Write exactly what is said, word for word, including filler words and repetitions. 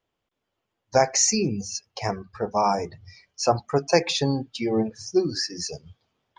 Vaccines can provide some protection during flu season.